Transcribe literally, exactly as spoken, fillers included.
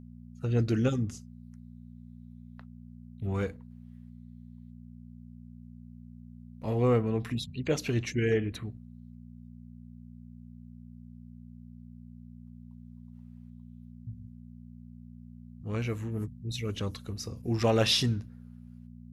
Ça vient de l'Inde. Ouais. En vrai, ouais, moi non plus. Ils sont hyper spirituels et tout. Ouais, j'avoue, moi non plus, j'aurais dit un truc comme ça. Ou genre la Chine.